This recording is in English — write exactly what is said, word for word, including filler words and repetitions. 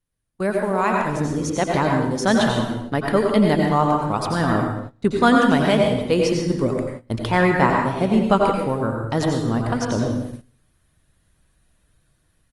Wherefore I presently stepped out into the sunshine, my coat and neckcloth across my arm, to plunge my head and face into the brook, and carry back the heavy bucket for her, as was my custom.